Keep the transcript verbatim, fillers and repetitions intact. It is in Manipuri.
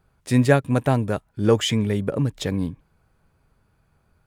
ꯆꯤꯟꯖꯥꯛ ꯃꯇꯥꯡꯗ ꯂꯧꯁꯤꯡ ꯂꯩꯕ ꯑꯃ ꯆꯪꯉꯤ꯫